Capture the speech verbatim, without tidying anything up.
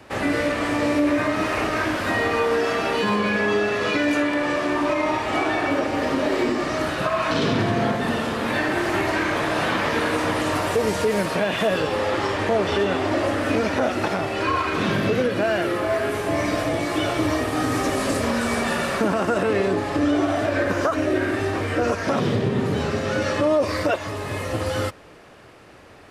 Look at Steven's head. Poor Steven. Look at his head. There he is. Oh.